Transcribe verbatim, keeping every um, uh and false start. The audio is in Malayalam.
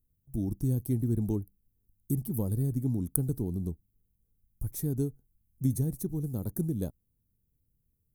പൂർത്തിയാക്കേണ്ടി വരുമ്പോൾ എനിക്ക് വളരെയധികം ഉത്കണ്ഠ തോന്നുന്നു. പക്ഷെ അത് വിചാരിച്ച പോലെ നടക്കുന്നില്ല.